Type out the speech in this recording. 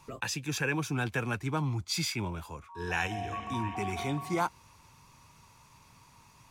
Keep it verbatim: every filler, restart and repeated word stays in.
Así que usaremos una alternativa muchísimo mejor. La I O. Inteligencia